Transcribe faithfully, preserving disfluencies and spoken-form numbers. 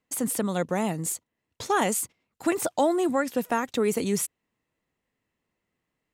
and similar brands. Plus, Quince only works with factories that use